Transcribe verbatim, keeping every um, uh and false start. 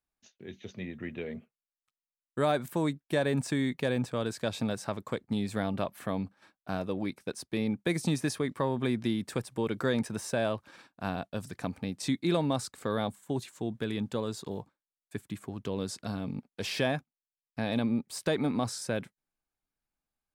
it's just needed redoing. Right, before we get into get into our discussion, let's have a quick news roundup from uh, the week that's been. Biggest news this week, probably the Twitter board agreeing to the sale uh, of the company to Elon Musk for around forty-four billion dollars or fifty-four dollars um, a share. Uh, in a statement, Musk said,